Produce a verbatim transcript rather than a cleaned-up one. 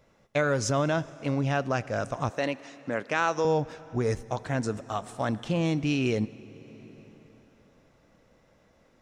Arizona, and we had like a authentic mercado with all kinds of uh, fun candy and